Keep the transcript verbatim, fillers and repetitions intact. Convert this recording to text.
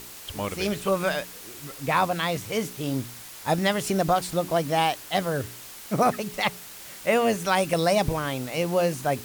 seems to have galvanized his team. I've never seen the Bucks look like that ever. Like that. It was like a layup line. It was like